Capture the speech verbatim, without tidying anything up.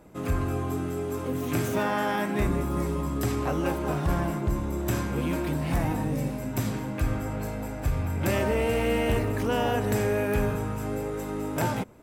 If you find anything I left behind, well, you can have it. Let it clutter.